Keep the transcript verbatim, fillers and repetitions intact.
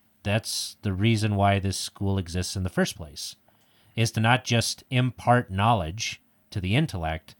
That's the reason why this school exists in the first place, is to not just impart knowledge to the intellect,